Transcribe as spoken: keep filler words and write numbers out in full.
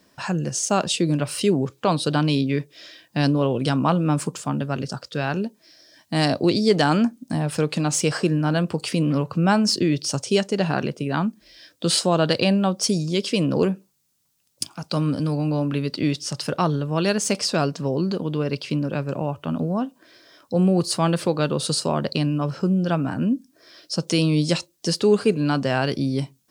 hälsa tjugo fjorton, så den är ju eh, några år gammal men fortfarande väldigt aktuell. Eh, och i den, eh, för att kunna se skillnaden på kvinnor och mäns utsatthet i det här lite grann, då svarade en av tio kvinnor att de någon gång blivit utsatt för allvarligare sexuellt våld, och då är det kvinnor över arton år. Och motsvarande fråga då så svarade en av hundra män. Så att det är ju jättestor skillnad där i